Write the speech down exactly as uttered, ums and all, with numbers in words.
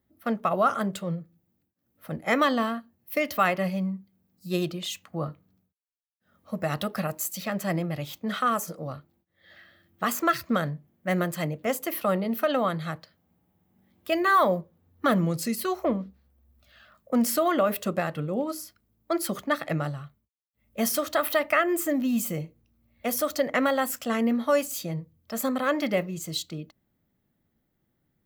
von Bauer Anton. Von Emmerla fehlt weiterhin jede Spur. Huberto kratzt sich an seinem rechten Hasenohr. Was macht man, wenn man seine beste Freundin verloren hat? Genau, man muss sie suchen. Und so läuft Huberto los und sucht nach Emmerla. Er sucht auf der ganzen Wiese. Er sucht in Emmerlas kleinem Häuschen, das am Rande der Wiese steht.